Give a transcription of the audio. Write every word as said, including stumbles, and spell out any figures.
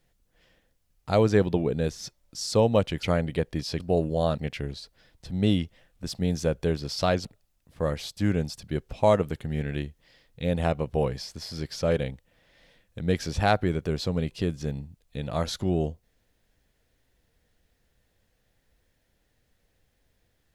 I was able to witness so much trying to get these signatures. To me, this means that there's a size for our students to be a part of the community and have a voice. This is exciting. It makes us happy that there's so many kids in, in our school